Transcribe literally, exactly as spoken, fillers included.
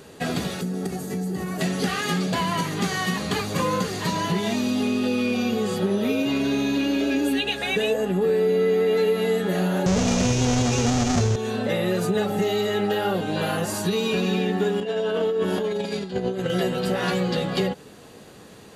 Sing it, baby. When I leave, there's nothing up my sleeve but love for you. A little time to get